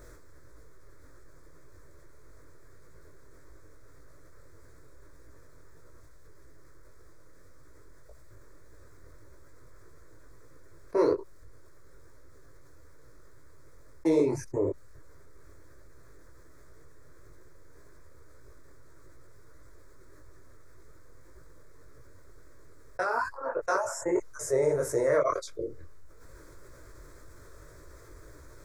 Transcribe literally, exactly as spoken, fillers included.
Hum, sim, sim. Tá, tá sim, tá sim, tá sim, é ótimo.